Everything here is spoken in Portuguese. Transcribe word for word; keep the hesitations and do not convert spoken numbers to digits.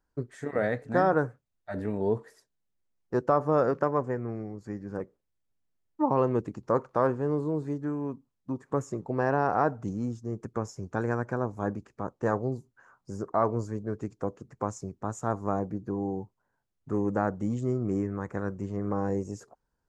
O Shrek, né? Cara, A DreamWorks. eu tava, eu tava vendo uns vídeos aqui. Tava rolando meu TikTok, tava vendo uns, uns vídeos do tipo assim, como era a Disney, tipo assim, tá ligado? Aquela vibe que pa- tem alguns, alguns vídeos no TikTok que, tipo assim, passa a vibe do, do da Disney mesmo, aquela Disney mais escura.